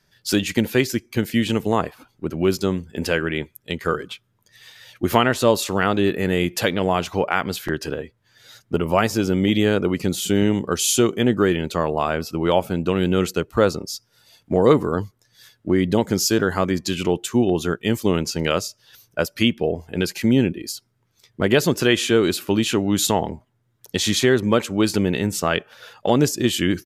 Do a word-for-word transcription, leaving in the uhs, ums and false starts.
so that you can face the confusion of life with wisdom, integrity, and courage. We find ourselves surrounded in a technological atmosphere today. The devices and media that we consume are so integrated into our lives that we often don't even notice their presence. Moreover, we don't consider how these digital tools are influencing us as people and as communities. My guest on today's show is Felicia Wu Song, and she shares much wisdom and insight on this issue